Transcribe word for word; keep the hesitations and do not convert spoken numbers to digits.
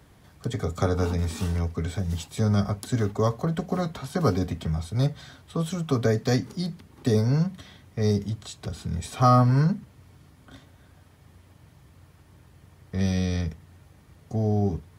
とにかく体全身に送る際に必要な圧力はこれとこれを足せば出てきますね。そうするとだいたい いってんいち 足すにさん、えー、ご